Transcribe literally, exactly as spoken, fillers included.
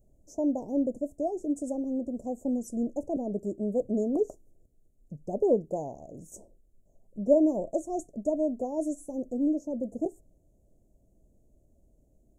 schon bei einem Begriff, der euch im Zusammenhang mit dem Kauf von Musselin öfter mal begegnen wird, nämlich Double Gauze. Genau, es heißt Double Gauze, es ist ein englischer Begriff.